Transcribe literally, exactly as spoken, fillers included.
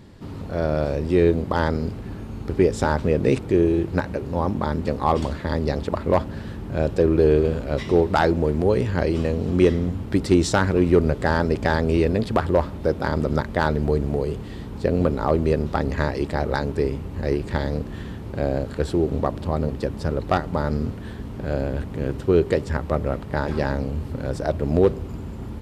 dương bàn việc sạc này đấy cứ nặng được nóm bàn chẳng all bằng hai dạng cho bạn lo từ lừa cô đau mùi muối hay nâng miền vị trí xa rồi dùng là ca này ca nghe nâng cho bạn lo tại tam tầm nặng ca này mùi mùi chẳng mình ao miền bành hạ ý cả làng thì hay khang cái xuồng bắp thon nâng chật sản lập bác bàn thưa cách hạ bàn ca dạng sẽ được mút